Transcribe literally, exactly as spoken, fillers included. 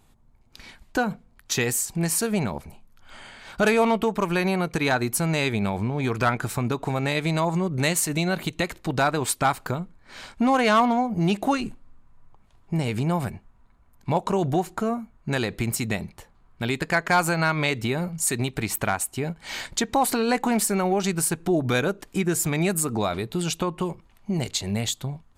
Та, ЧЕЗ не са виновни. Районното управление на Триадица не е виновно, Йорданка Фандъкова не е виновно, днес един архитект подаде оставка, но реално никой не е виновен. Мокра обувка, нелеп инцидент. Нали така каза една медия с едни пристрастия, че после леко им се наложи да се поуберат и да сменят заглавието, защото не че нещо,